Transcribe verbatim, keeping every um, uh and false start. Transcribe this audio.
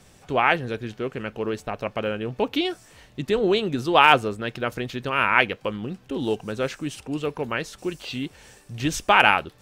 tatuagens, acredito eu, que a minha coroa está atrapalhando ali um pouquinho. E tem o Wings, o Asas, né, que na frente ele tem uma águia, pô, muito louco, mas eu acho que o Skulls é o que eu mais curti disparado.